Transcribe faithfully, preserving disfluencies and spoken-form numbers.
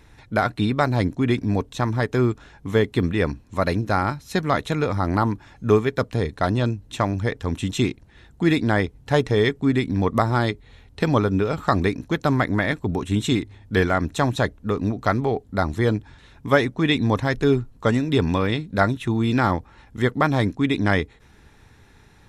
đã ký ban hành quy định một trăm hai mươi tư về kiểm điểm và đánh giá xếp loại chất lượng hàng năm đối với tập thể cá nhân trong hệ thống chính trị. Quy định này thay thế quy định một trăm ba mươi hai, thêm một lần nữa khẳng định quyết tâm mạnh mẽ của Bộ Chính trị để làm trong sạch đội ngũ cán bộ, đảng viên. Vậy quy định một trăm hai mươi tư có những điểm mới đáng chú ý nào? Việc ban hành quy định này